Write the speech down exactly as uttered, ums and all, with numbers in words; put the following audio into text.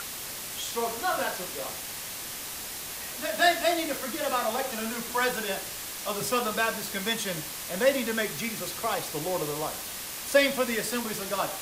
struggle. None of that's of God. They, they, they need to forget about electing a new president of the Southern Baptist Convention, and they need to make Jesus Christ the Lord of their life. Same for the Assemblies of God.